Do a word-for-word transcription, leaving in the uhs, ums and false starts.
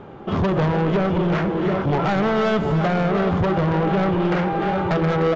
خدایم معرف بر خدایم